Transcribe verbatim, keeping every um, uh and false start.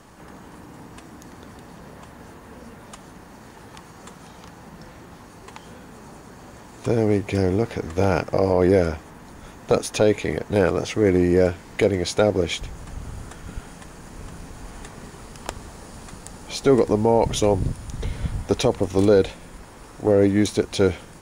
There we go, look at that. Oh yeah, that's taking it now. That's really uh, getting established. Still got the marks on the top of the lid where I used it to